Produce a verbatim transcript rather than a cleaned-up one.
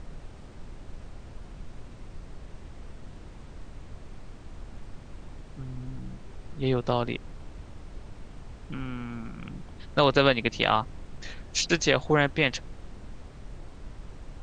嗯，也有道理。嗯，那我再问你个题啊，世界忽然变成